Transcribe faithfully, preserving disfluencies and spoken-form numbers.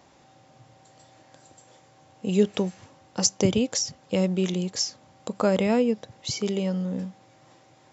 ютуб астерикс и обеликс покоряют вселенную